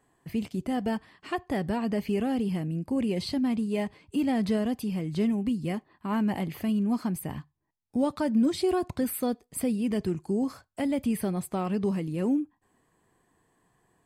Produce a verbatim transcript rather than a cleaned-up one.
في الكتابة حتى بعد فرارها من كوريا الشمالية إلى جارتها الجنوبية عام ألفين وخمسة. وقد نشرت قصة سيدة الكوخ التي سنستعرضها اليوم